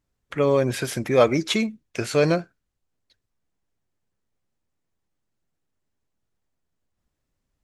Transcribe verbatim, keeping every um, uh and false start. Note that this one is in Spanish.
ejemplo, en ese sentido, Avicii, ¿te suena?